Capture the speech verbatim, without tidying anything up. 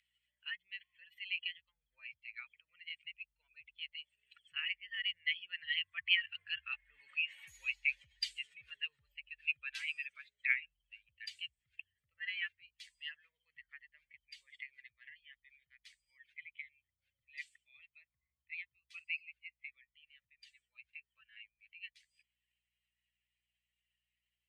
आज मैं फिर से लेके आ चुका हूँ वॉइस टेक। आप लोगों ने जितने भी कमेंट किए थे सारे के सारे नहीं बनाए, बट यार अगर आप लोगों की इस वॉइस टेक जितनी मतलब हो सके उतनी बनाई, मेरे पास टाइम नहीं था कि तो मैंने यहाँ पे मैं आप लोगों को दिखा देता हूँ कितनी वॉइस टेक मैंने बनाई। यहाँ पे मैं करता हूँ होल्ड के लिए सिलेक्ट ऑल पर, तो यहाँ पे ऊपर देख लीजिए सेवनटीन यहाँ पे मैंने वॉइस टेक बनाई हुई, ठीक है।